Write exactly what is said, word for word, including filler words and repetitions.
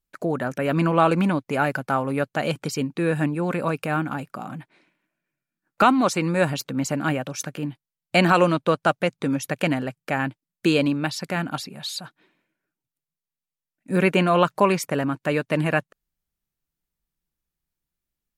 kuudelta ja minulla oli minuuttiaikataulu, jotta ehtisin työhön juuri oikeaan aikaan. Kammosin myöhästymisen ajatustakin. En halunnut tuottaa pettymystä kenellekään, pienimmässäkään asiassa. Yritin olla kolistelematta, joten herät